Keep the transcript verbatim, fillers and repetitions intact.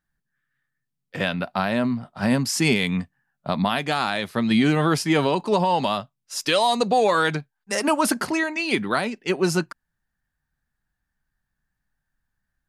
And I am I am seeing uh, my guy from the University of Oklahoma still on the board. And it was a clear need, right? It was a